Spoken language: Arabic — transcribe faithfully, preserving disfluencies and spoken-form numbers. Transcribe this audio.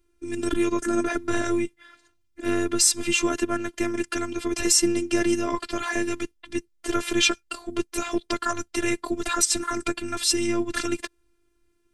من الرياضات اللي انا بحبها قوي. آه، بس مفيش وقت بقى انك تعمل الكلام ده، فبتحس ان الجري ده اكتر حاجة بت بترفرشك وبتحطك على التراك وبتحسن حالتك النفسية وبتخليك